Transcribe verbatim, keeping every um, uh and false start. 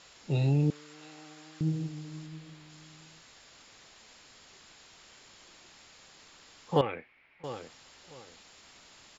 うーん。うーん。はい。はい。はい。